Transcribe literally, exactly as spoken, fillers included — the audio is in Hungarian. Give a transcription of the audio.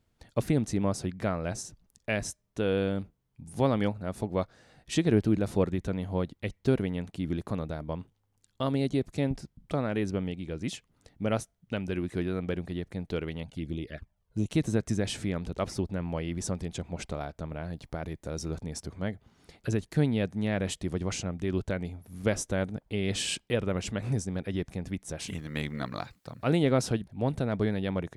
A film címe az, hogy Gunless. Ezt uh, valami oknál fogva sikerült úgy lefordítani, hogy egy törvényen kívüli Kanadában. Ami egyébként talán részben még igaz is, mert azt nem derül ki, hogy az emberünk egyébként törvényen kívüli-e. Ez egy kétezer-tízes film, tehát abszolút nem mai, viszont én csak most találtam rá, egy pár héttel ezelőtt néztük meg. Ez egy könnyed nyáresti vagy vasárnap délutáni western, és érdemes megnézni, mert egyébként vicces. Én még nem láttam. A lényeg az, hogy Montanában jön egy amerikai